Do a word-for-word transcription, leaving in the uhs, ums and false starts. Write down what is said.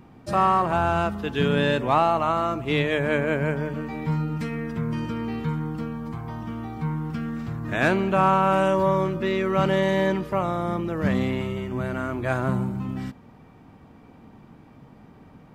I'll have to do it while I'm here. And I won't be running from the rain when I'm gone.